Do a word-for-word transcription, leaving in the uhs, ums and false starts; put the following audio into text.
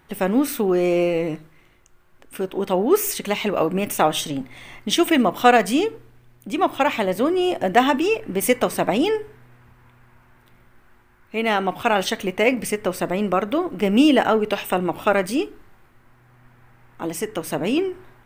لفانوس و وطاووس شكلها حلو قوي مية وتسعة وعشرين. نشوف المبخره دي دي مبخره حلزوني ذهبي ب ستة وسبعين. هنا مبخره على شكل تاج ب ستة وسبعين برضو، جميله قوي تحفه المبخره دي على ستة وسبعين.